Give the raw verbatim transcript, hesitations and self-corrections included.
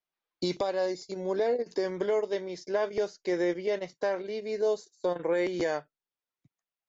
y para disimular el temblor de mis labios que debían estar lívidos, sonreía.